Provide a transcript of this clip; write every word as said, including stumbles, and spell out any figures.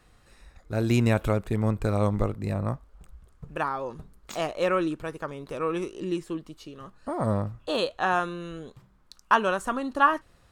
La linea tra il Piemonte e la Lombardia, no? Bravo. Eh, ero lì praticamente, ero lì, lì sul Ticino. Ah. E um, allora siamo entrati